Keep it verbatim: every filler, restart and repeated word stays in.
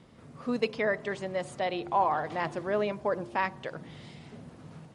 who the characters in this study are, and that's a really important factor.